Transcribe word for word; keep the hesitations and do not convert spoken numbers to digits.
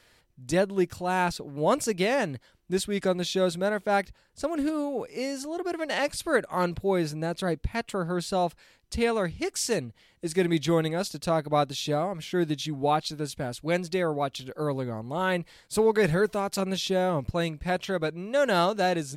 deadly class once again this week on the show. As a matter of fact, someone who is a little bit of an expert on poison. That's right, Petra herself, Taylor Hickson, is going to be joining us to talk about the show. I'm sure that you watched it this past Wednesday or watched it early online, so we'll get her thoughts on the show and playing Petra. But no, no, that is